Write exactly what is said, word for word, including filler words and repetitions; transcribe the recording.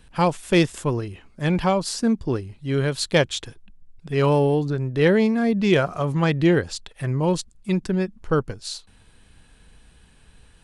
How faithfully and how simply you have sketched it, the old and daring idea of my dearest and most intimate purpose.